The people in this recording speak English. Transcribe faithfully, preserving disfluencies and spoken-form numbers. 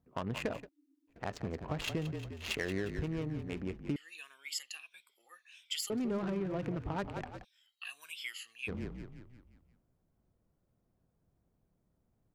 on the show. Ask me a question, share your opinion, maybe a theory on a recent topic, or just let me know how you're liking the podcast. I want to hear from you.